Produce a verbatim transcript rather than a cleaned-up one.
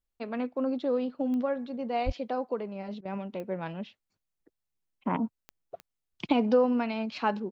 এ মানে কোনো কিছু ওই হোমওয়ার্ক যদি দেয় সেটাও করে নিয়ে আসবে, এমন টাইপের মানুষ। হ্যাঁ, একদম মানে সাধু।